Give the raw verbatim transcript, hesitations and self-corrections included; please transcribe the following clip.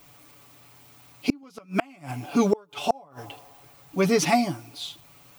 He was a man who worked hard with his hands.